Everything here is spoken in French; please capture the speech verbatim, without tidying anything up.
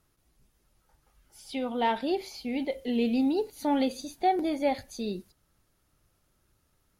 Sur la rive sud, les limites sont les systèmes désertiques.